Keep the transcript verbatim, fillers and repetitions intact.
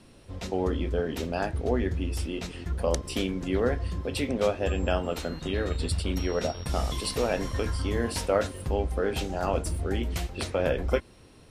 for either your Mac or your P C called TeamViewer, which you can go ahead and download from here, which is team viewer dot com. Just go ahead and click here, start full version now, it's free. Just go ahead and click.